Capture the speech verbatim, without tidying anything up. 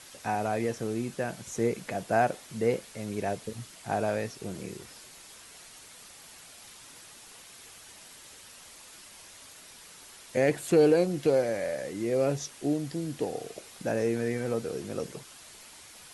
Arabia Saudita, C, Qatar, D, Emiratos Árabes Unidos. Excelente, llevas un punto. Dale, dime, dime el otro, dime el otro.